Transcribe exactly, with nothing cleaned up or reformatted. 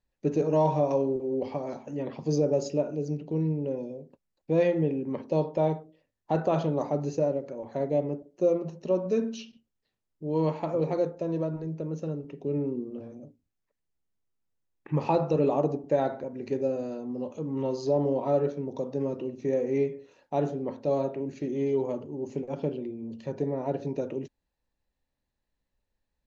بتقراها او ح- يعني حافظها، بس لا، لازم تكون آه، فاهم المحتوى بتاعك، حتى عشان لو حد سألك او حاجة ما ت- ما تترددش. وح- والحاجة التانية بقى ان انت مثلا تكون آه، محضر العرض بتاعك قبل كده، من- منظمه وعارف المقدمة هتقول فيها ايه، عارف المحتوى هتقول فيه ايه، وهت- وفي الاخر الخاتمة عارف انت هتقول